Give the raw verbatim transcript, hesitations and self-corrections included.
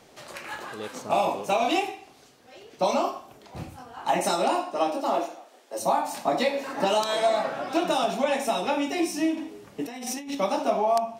Alexandra. Oh, ça va bien? Oui. Ton nom? Alexandra. Alexandra? T'as l'air tout en joie. Laisse faire? OK. T'as l'air euh, tout en joie, Alexandra. Viens ici. Viens ici. Je suis content de te voir.